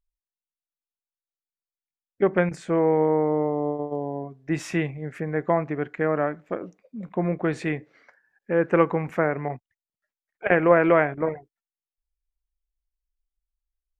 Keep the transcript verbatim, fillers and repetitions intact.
Io penso di sì, in fin dei conti, perché ora fa- comunque sì, eh, te lo confermo. Eh, lo è, lo è, lo è.